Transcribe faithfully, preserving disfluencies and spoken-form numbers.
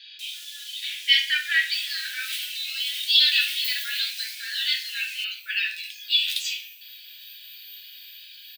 Esta práctica aún hoy en día la observan los pescadores en algunos parajes.